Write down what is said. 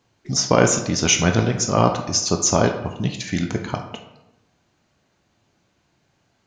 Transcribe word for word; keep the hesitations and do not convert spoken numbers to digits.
Die Lebensweise dieser Schmetterlingsart ist zurzeit noch nicht viel bekannt.